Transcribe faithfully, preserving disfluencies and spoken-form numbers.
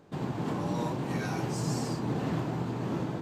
Oh, yes.